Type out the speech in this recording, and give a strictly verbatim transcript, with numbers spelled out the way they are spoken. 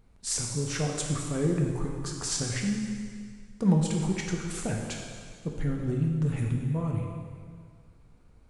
Several shots were fired in quick succession, the most of which took effect, apparently in the head and body.